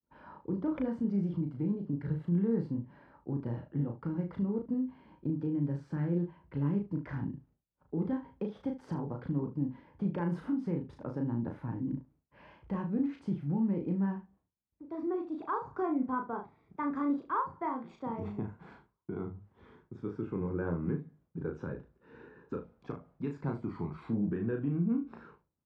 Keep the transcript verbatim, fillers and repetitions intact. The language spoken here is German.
Und doch lassen sie sich mit wenigen Griffen lösen oder lockere Knoten, in denen das Seil gleiten kann, oder echte Zauberknoten, die ganz von selbst auseinanderfallen. Da wünscht sich Wumme immer: Das möchte ich auch können, Papa. Dann kann ich auch Bergsteigen. Ja, ja, das wirst du schon noch lernen, ne? Mit der Zeit. So, schau, jetzt kannst du schon Schuhbänder binden